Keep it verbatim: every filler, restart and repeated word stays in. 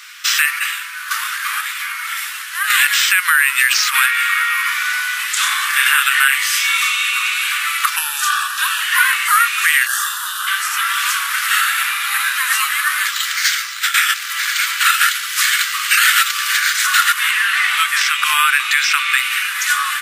Sit. And shimmer in your sweat. And have a nice, cold beer. Okay, so go out and do something.